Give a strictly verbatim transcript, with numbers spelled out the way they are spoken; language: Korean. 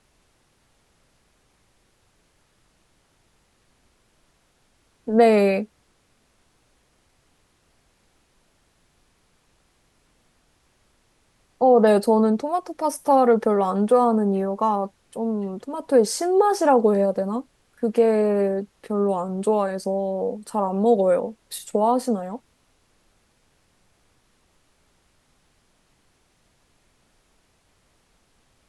네. 어, 네. 저는 토마토 파스타를 별로 안 좋아하는 이유가 좀 토마토의 신맛이라고 해야 되나? 그게 별로 안 좋아해서 잘 안 먹어요. 혹시 좋아하시나요?